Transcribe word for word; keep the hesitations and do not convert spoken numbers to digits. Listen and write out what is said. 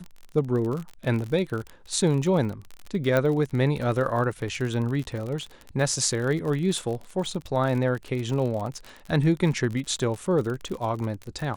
the brewer, and the baker soon join them, together with many other artificers and retailers necessary or useful for supplying their occasional wants and who contribute still further to augment the town.